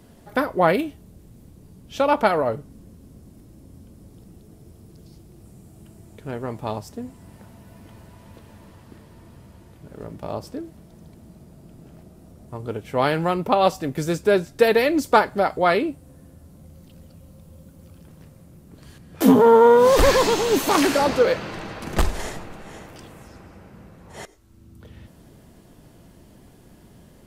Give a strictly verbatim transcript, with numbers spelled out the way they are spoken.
That way? Shut up, Arrow. Can I run past him? Can I run past him? I'm going to try and run past him because there's, there's dead ends back that way. Fuck, I can't do it.